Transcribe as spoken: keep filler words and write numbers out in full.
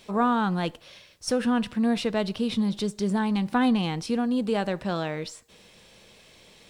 wrong. Like social entrepreneurship education is just design and finance. You don't need the other pillars.